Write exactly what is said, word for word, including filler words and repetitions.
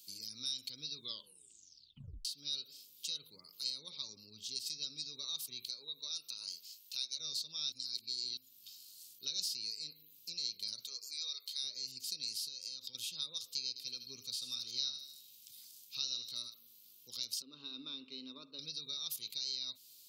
iyo ammaanka midowga Ismail Cherkwa ayaa waxa uu muujiyay sida midowga Afrika uga go'an tahay taageerada Soomaaliya laga siiyo in inay gaarto yoolka ay higsanayso ee qorshaha waqtiga kala guurka Soomaaliya hadalka u qaybsamaha ammaanka ee nabadda midowga Afrika ayaa